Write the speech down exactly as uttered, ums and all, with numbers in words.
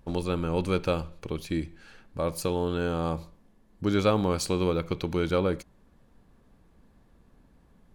samozrejme odveta proti Barcelone a bude zaujímavé sledovať, ako to bude ďalej.